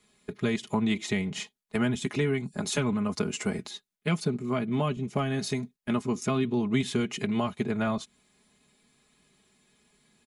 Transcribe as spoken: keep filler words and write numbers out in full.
placed on the exchange. They manage the clearing and settlement of those trades. They often provide margin financing and offer valuable research and market analysis.